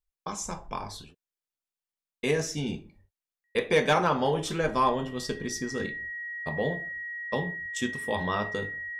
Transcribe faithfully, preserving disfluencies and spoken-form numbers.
passo a passo. É assim, é pegar na mão e te levar onde você precisa ir, tá bom? Então, Tito formata